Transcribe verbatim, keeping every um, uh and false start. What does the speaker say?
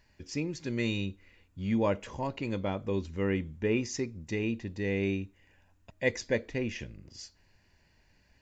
It seems to me you are talking about those very basic day-to-day expectations.